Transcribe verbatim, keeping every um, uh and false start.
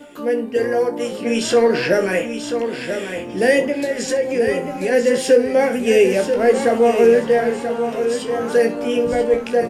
De l'an dix-huit cents jamais. L'un de mes aïeux vient de se marier après avoir eu des relations intimes avec la